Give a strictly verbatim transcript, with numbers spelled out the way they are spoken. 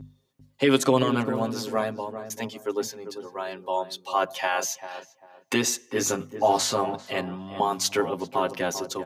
Hey, what's going on, everyone? This is Ryan Balms. Thank you for listening to the Ryan Balms podcast. This is an awesome and monster of a podcast. It's over